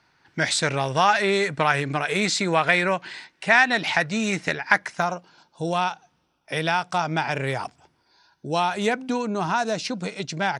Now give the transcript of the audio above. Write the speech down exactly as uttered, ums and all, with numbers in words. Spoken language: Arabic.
محسن رضائي، إبراهيم رئيسي وغيره، كان الحديث الأكثر هو علاقة مع الرياض، ويبدو أنه هذا شبه إجماع